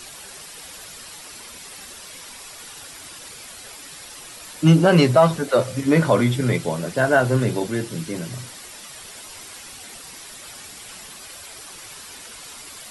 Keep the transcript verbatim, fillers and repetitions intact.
你那你当时的你没考虑去美国呢？加拿大跟美国不是挺近的吗？